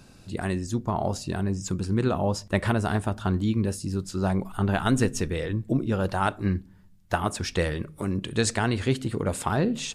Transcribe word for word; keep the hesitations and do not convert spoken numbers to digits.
Die eine sieht super aus, die andere sieht so ein bisschen mittel aus. Dann kann es einfach daran liegen, dass die sozusagen andere Ansätze wählen, um ihre Daten darzustellen. Und das ist gar nicht richtig oder falsch.